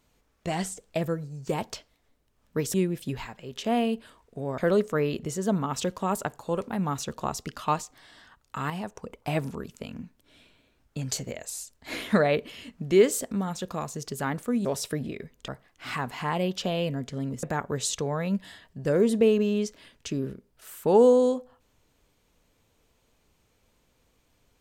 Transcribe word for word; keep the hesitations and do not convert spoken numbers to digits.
best ever yet. Race you if you have H A or totally free. This is a masterclass. I've called it my masterclass because I have put everything into this, right? This masterclass is designed for you, for you to have had H A and are dealing with about restoring those babies to full